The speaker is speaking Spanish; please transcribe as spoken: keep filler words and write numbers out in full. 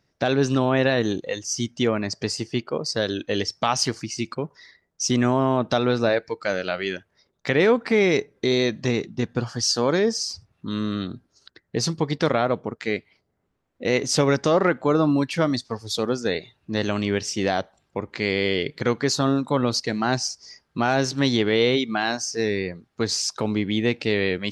Tal vez no era el, el sitio en específico, o sea, el, el espacio físico, sino tal vez la época de la vida. Creo que eh, de, de profesores mm, es un poquito raro porque eh, sobre todo recuerdo mucho a mis profesores de, de la universidad, porque creo que son con los que más, más me llevé y más eh, pues conviví de que me